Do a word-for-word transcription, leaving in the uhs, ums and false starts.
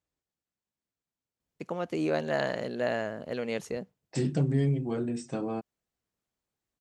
¿Y cómo te iba en la, en la, en la universidad? Sí, también igual estaba